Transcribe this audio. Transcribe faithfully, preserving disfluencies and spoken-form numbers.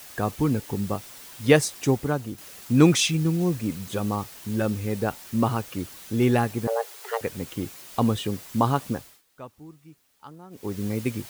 ꯀꯥꯄꯨꯔꯅ ꯀꯨꯝꯕ ꯌꯁ ꯆꯣꯄ꯭ꯔꯥꯒꯤ ꯅꯨꯡꯁꯤ ꯅꯨꯡꯉꯣꯜꯒꯤ ꯗ꯭ꯔꯃꯥ ꯂꯝꯍꯦꯗ ꯃꯍꯥꯛꯀꯤ ꯂꯤꯂꯥꯒꯤꯗꯃꯛ ꯊꯥꯒꯠꯅꯈꯤ ꯑꯃꯁꯨꯡ ꯃꯍꯥꯛꯅ ꯀꯥꯄꯨꯔꯒꯤ ꯑꯉꯥꯡ ꯑꯣꯏꯔꯤꯉꯩꯗꯒꯤ